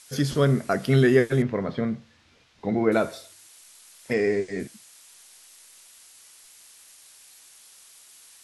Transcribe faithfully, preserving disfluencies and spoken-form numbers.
preciso en a quién le llega la información con Google Ads. Eh,